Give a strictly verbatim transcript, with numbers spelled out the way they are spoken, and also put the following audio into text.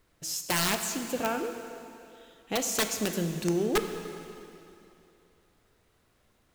prestatiedrang, hè, seks met een doel.